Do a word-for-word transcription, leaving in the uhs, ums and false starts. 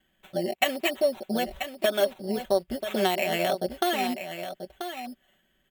Like, and this is with the most useful boots in that area all the time.